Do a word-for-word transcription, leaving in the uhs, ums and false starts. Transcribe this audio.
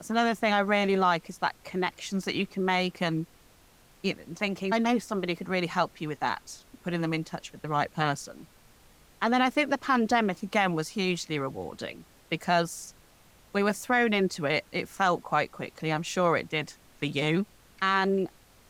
That's another thing I really like, is that connections that you can make, and you know, thinking, I know somebody could really help you with that, putting them in touch with the right person. And then I think the pandemic, again, was hugely rewarding because we were thrown into it. It felt quite quickly. I'm sure it did for you. And